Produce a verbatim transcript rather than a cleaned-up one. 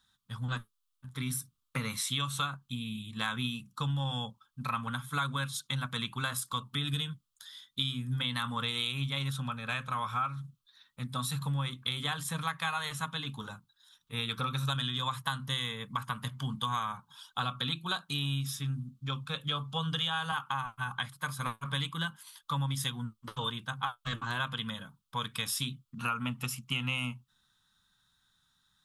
Es una actriz preciosa y la vi como Ramona Flowers en la película de Scott Pilgrim y me enamoré de ella y de su manera de trabajar. Entonces, como e- ella al ser la cara de esa película, eh, yo creo que eso también le dio bastante, bastantes puntos a, a la película y sin, yo, que- yo pondría a, la- a, a esta tercera película como mi segunda favorita, además de la primera, porque sí, realmente sí tiene